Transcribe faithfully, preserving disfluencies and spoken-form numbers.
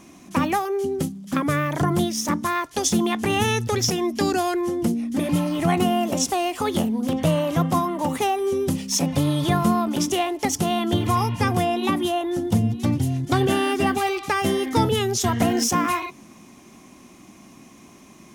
Talón, amarro mis zapatos y me aprieto el cinturón. Me miro en el espejo y en mi pelo pongo gel. Cepillo mis dientes que mi boca huela bien. Doy media vuelta y comienzo a pensar.